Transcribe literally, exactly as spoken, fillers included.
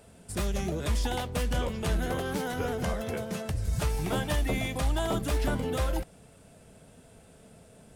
ساری و امشب بدم بهت من دیوونه و تو کم داری